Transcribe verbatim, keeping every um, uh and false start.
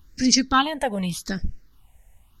Principale antagonista.